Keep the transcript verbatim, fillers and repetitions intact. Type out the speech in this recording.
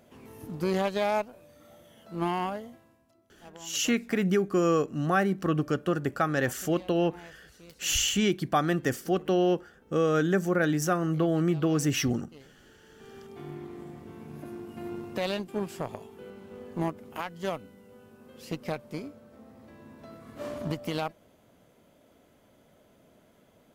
দুই হাজার নয়. Și cred eu că marii producători de camere foto și echipamente foto le vor realiza în două mii douăzeci și unu. Talentpool সহ মোট আট জন শিক্ষার্থী বৃত্তি লাভ